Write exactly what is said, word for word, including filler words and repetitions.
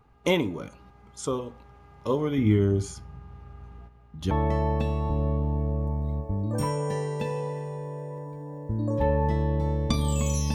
Anyway, so over the years,